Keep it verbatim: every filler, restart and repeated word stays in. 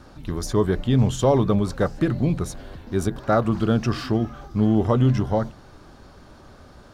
que você ouve aqui no solo da música Perguntas, executado durante o show no Hollywood Rock.